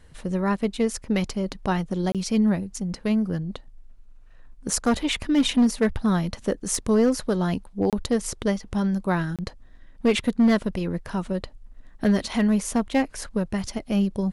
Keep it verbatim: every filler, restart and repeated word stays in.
for the ravages committed by the late inroads into England. The Scottish commissioners replied that the spoils were like water split upon the ground, which could never be recovered, and that Henry's subjects were better able